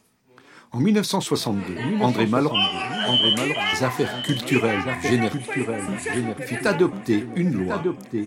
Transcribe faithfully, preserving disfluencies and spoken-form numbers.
En mille neuf cent soixante-deux, André Malraux, André Malraux, les affaires culturelles générales, fit adopter une loi